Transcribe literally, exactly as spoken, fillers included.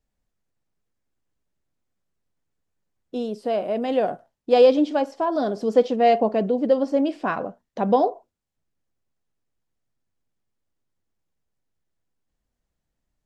Isso, é, é melhor. E aí a gente vai se falando. Se você tiver qualquer dúvida, você me fala, tá bom?